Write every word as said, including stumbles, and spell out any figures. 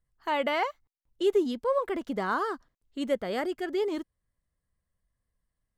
அட, இது இப்பவும் கிடைக்குதா? இத தயாரிக்கிறதே நிறுத்